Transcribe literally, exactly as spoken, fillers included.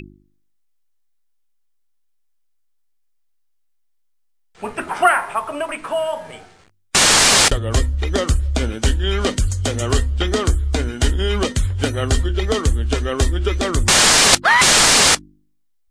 What the crap? How come nobody called me?